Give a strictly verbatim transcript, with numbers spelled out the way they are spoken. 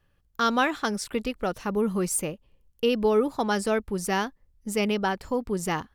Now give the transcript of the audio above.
আমাৰ সাংস্কৃতিক প্ৰথাবোৰ হৈছে এই বড়ো সমাজৰ পূজা যেনে বাথৌ পূজা